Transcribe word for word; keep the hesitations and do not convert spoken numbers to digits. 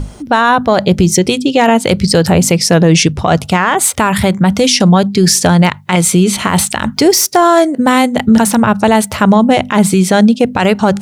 و با اپیزودی دیگر از اپیزودهای سکسولوژی پادکست در خدمت شما دوستان عزیز هستم. دوستان، من می‌خواستم اول از تمام عزیزانی که برای پادکست